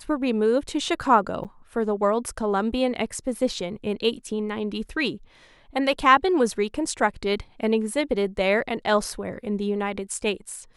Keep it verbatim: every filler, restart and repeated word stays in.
were removed to Chicago for the World's Columbian Exposition in eighteen ninety-three, and the cabin was reconstructed and exhibited there and elsewhere in the United States.